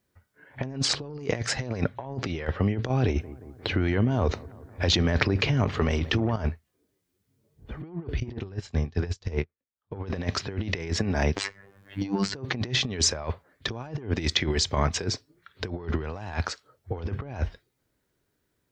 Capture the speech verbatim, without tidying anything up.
And then slowly exhaling all the air from your body through your mouth as you mentally count from eight to one. Through repeated listening to this tape over the next thirty days and nights, you will so condition yourself to either of these two responses, the word relax or the breath.